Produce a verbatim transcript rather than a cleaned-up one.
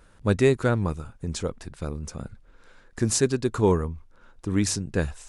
My dear grandmother, interrupted Valentine, consider decorum, the recent death,